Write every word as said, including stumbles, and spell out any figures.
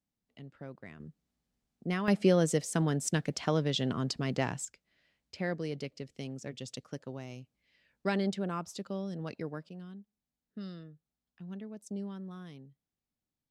and program. Now I feel as if someone snuck a television onto my desk. Terribly addictive things are just a click away. Run into an obstacle in what you're working on? Hmm, I wonder what's new online.